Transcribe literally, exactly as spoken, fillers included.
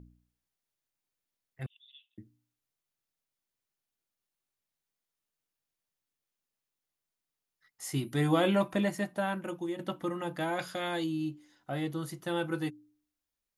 Eh sì. Sí, pero igual los P L C estaban recubiertos por una caja y había todo un sistema de protección.